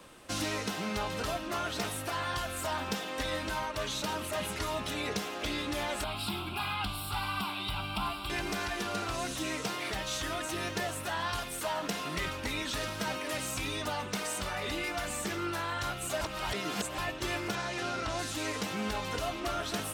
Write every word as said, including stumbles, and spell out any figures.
Ты на вдруг может статься, ты новый шанс от скуки и не зачинаться. Я поднимаю руки, хочу тебе сдаться, ведь ты же так красиво в свои восемнадцать. Поднимаю руки, но вдруг может